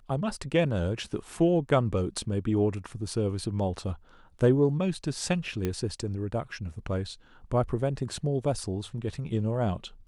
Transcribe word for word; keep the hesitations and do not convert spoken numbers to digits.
I must again urge that four gunboats may be ordered for the service of Malta. They will most essentially assist in the reduction of the place by preventing small vessels from getting in or out.